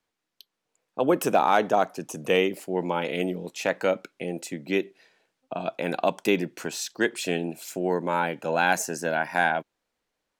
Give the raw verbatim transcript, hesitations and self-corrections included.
I went to the eye doctor today for my annual checkup and to get uh, an updated prescription for my glasses that I have.